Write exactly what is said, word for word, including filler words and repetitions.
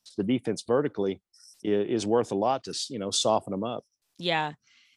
the defense vertically is, is worth a lot to, you know, soften them up. Yeah.